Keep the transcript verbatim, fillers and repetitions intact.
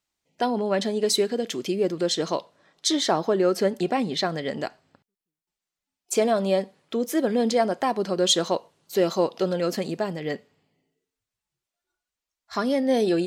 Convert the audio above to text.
当我们完成一个学科的主题阅读的时候，至少会留存一半以上的人的。前两年读《资本论》这样的大部头的时候，最后都能留存一半的人。行业内有一